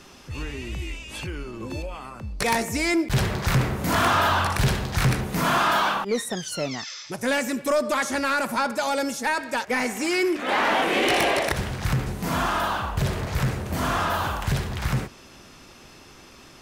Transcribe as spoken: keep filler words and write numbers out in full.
three, two, one. جاهزين؟ لسه مش سامع. ما انت لازم تردوا عشان اعرف هبدأ ولا مش هبدأ. جاهزين؟ جاهزين.